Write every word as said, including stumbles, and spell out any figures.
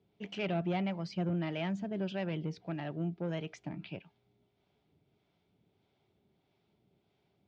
El clero había negociado una alianza de los rebeldes con algún poder extranjero.